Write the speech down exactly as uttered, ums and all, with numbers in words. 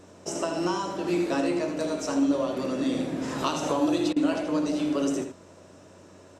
असताना तुम्ही कार्यकर्त्याला चांगलं वागवलं नाही. आज काँग्रेसची राष्ट्रवादीची परिस्थिती